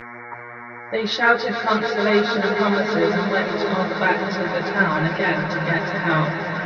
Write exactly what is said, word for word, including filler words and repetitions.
They shouted consolation and promises and went on back to the town again to get help.